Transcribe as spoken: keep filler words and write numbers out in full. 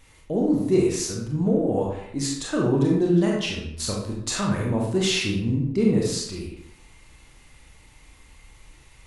All this and more is told in the legends of the time of the Qin dynasty.